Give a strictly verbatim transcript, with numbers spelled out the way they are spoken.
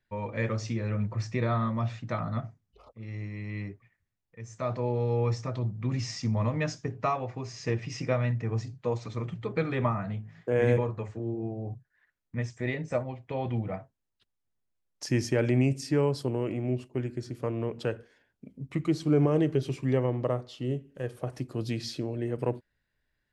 ero, sì, ero in costiera amalfitana e è stato, è stato durissimo. Non mi aspettavo fosse fisicamente così tosto, soprattutto per le mani. Mi Eh, ricordo fu un'esperienza molto dura. Sì, sì, all'inizio sono i muscoli che si fanno, cioè, più che sulle mani, penso sugli avambracci, è faticosissimo lì, è proprio